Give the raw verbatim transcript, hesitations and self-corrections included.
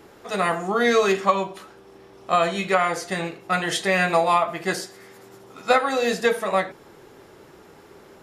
And I really hope uh, you guys can understand a lot, because that really is different. Like